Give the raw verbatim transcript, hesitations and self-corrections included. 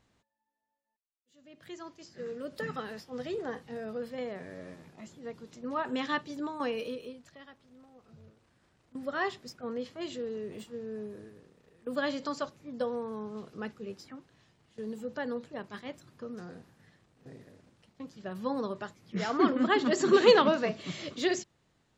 Je vais présenter l'auteur, Sandrine euh, Revet, euh, assise à côté de moi, mais rapidement et, et, et très rapidement euh, l'ouvrage, parce qu'en effet, je, je, l'ouvrage étant sorti dans ma collection, je ne veux pas non plus apparaître comme euh, euh, quelqu'un qui va vendre particulièrement l'ouvrage de Sandrine Revet. Je suis